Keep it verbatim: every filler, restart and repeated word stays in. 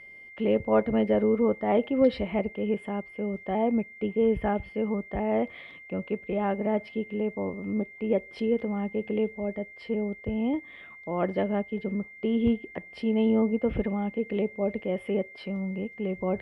Clay pot में ज़रूर होता है कि वो शहर के हिसाब से होता है, मिट्टी के हिसाब से होता है, क्योंकि प्रयागराज की क्ले मिट्टी अच्छी है तो वहाँ के क्ले पॉट अच्छे होते हैं। और जगह की जो मिट्टी ही अच्छी नहीं होगी तो फिर वहाँ के क्ले पॉट कैसे अच्छे होंगे। Clay pot